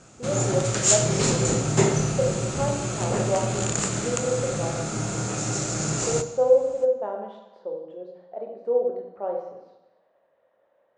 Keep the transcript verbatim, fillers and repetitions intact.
They sold to the famished soldiers at exorbitant prices.